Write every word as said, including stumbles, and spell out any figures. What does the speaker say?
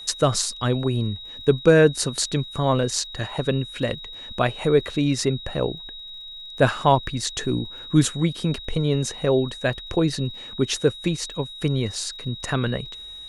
Thus, I ween, the birds of Stymphalus to heaven fled, by Heracles impelled. The harpies too, whose reeking pinions held that poison which the feast of Phineus contaminate,